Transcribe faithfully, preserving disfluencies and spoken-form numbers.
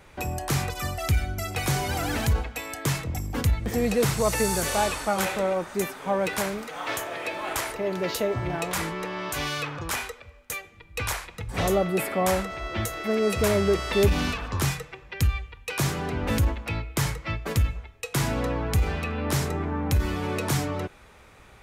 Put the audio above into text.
We just swapped in the back bumper of this Huracan. Okay, in the shape now. I love this car. I think it's gonna look good.